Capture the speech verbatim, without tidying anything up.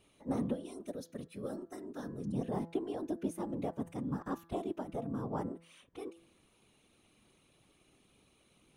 Nando yang terus berjuang tanpa menyerah demi untuk bisa mendapatkan maaf dari Pak Darmawan dan